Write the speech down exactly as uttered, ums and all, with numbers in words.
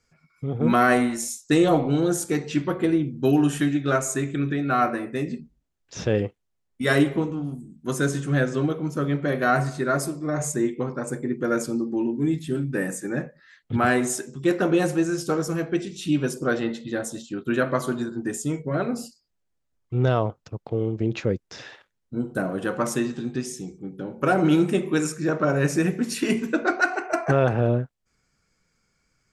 Uhum. Mas tem algumas que é tipo aquele bolo cheio de glacê que não tem nada, entende? Sei. E aí, quando você assiste um resumo, é como se alguém pegasse, tirasse o glacê e cortasse aquele pedacinho do bolo bonitinho e desce, né? Mas, porque também às vezes as histórias são repetitivas pra gente que já assistiu. Tu já passou de trinta e cinco anos? Não, tô com vinte e oito. Então, eu já passei de trinta e cinco. Então, pra mim, tem coisas que já parecem repetidas. Aham.